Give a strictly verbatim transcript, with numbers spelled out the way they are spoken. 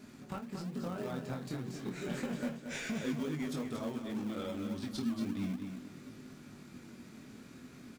Punk ist ein drei. Drei Takte. Im Grunde geht es auch darum, in äh, Musik zu machen, die